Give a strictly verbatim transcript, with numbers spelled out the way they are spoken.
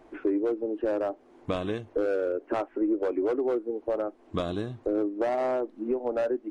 ایفایی بازی میکردم. بله. تفریحی والیبال بازی میکنم. بله. و یه هنر